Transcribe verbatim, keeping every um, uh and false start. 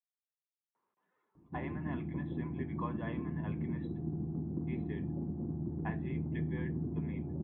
I am an alchemist simply because I am an alchemist, he said, as he prepared the meal.